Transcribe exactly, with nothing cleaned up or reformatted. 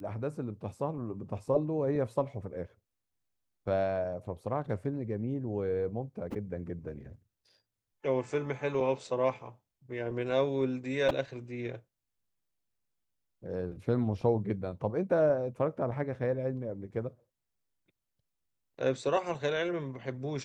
الاحداث اللي بتحصل بتحصل له هي في صالحه في الاخر. ف... فبصراحه كان فيلم جميل وممتع جدا جدا يعني. هو الفيلم حلو أوي بصراحة، يعني من أول دقيقة لآخر دقيقة. الفيلم مشوق جدا. طب انت اتفرجت على حاجه خيال علمي قبل كده؟ آه، بصراحة الخيال العلمي ما بحبوش